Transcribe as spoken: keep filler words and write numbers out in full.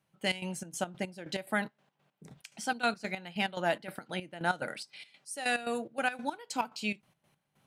things, and some things are different. Some dogs are going to handle that differently than others. So what I want to talk to you